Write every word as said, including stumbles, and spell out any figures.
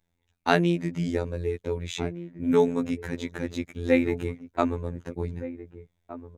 ꯑꯅꯤꯗꯨꯗꯤ ꯌꯥꯝꯃꯜꯂꯦ ꯇꯧꯔꯤꯁꯦ, ꯅꯣꯡꯃꯒꯤ ꯈꯖꯤꯛ ꯈꯖꯤꯛ ꯂꯩꯔꯒꯦ ꯑꯃꯃꯝꯇ ꯑꯣꯏꯅ꯫